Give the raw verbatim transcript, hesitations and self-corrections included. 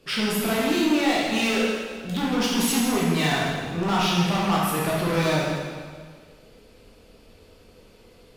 Настроение, и думаю, что сегодня наша информация, которая